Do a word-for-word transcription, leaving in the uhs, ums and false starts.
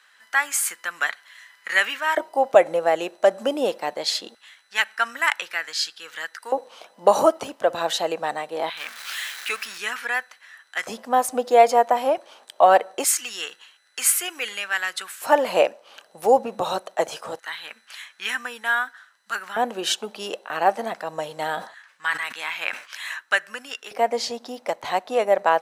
सत्ताईस सितंबर रविवार को पड़ने वाली पद्मिनी एकादशी या कमला एकादशी के व्रत को बहुत ही प्रभावशाली माना गया है, क्योंकि यह व्रत अधिक मास में किया जाता है और इसलिए इससे मिलने वाला जो फल है वो भी बहुत अधिक होता है। यह महीना भगवान विष्णु की आराधना का महीना माना गया है। पद्मिनी एकादशी की कथा की अगर बात